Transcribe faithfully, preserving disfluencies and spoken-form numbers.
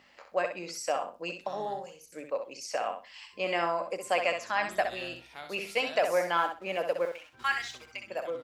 what you sow. We always reap what we sow. You know, it's like at times that we we think that we're not, you know, that we're being punished. We think that we're